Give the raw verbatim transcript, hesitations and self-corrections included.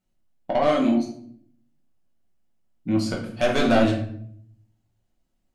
Ó, eu não, não sei. É verdade.